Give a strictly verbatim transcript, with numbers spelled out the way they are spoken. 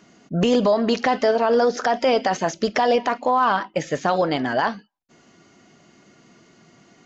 Bilbon bi katedral dauzkate eta Zazpikaletakoa ezezagunena da.